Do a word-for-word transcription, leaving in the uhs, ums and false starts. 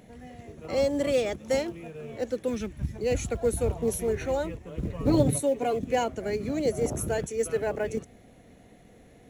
Энриетте. Это тоже, я еще такой сорт не слышала. Был он собран пятого июня. Здесь, кстати, если вы обратите